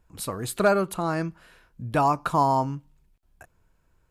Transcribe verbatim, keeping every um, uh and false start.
I'm sorry, stratotime dot com.